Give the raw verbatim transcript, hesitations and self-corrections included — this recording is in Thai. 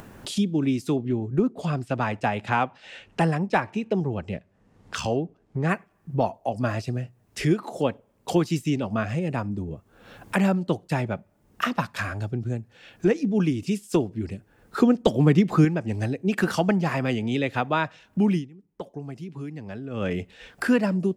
ขี้บุหรี่สูบอยู่ด้วยความสบายใจครับแต่หลังจากที่ตำรวจเนี่ยเขางัดเบาะออกมาใช่ไหมถือขวดโคชิซีนออกมาให้อดัมดูอดัมตกใจแบบอ้าปากค้างครับเพื่อนๆและอีบุหรี่ที่สูบอยู่เนี่ยคือมันตกลงไปที่พื้นแบบอย่างนั้นเลยนี่คือเขาบรรยายมาอย่างนี้เลยครับว่าบุหรี่นี่มันตกลงไปที่พื้นอย่างนั้นเลยคืออดัมดู